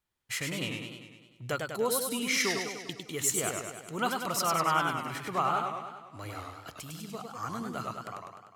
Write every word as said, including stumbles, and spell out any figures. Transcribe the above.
शने the Cosby show इत्यस्य पुनः प्रसारणानि दृष्ट्वा मया अतीव आनन्दः प्राप्तः।